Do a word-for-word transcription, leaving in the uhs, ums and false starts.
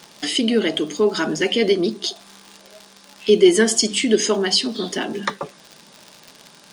figuraient aux programmes académiques et des instituts de formation comptable.